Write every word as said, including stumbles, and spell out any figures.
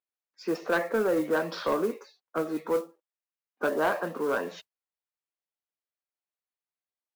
Si es tracta d'aïllants sòlids, els hi pot tallar en rodanxes.